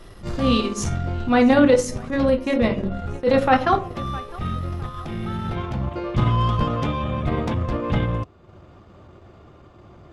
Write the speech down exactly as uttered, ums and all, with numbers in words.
Please, my notice clearly given that if I help